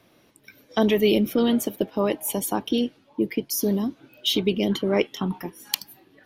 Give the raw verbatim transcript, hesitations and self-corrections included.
Under the influence of the poet Sasaki Yukitsuna, she began to write tanka.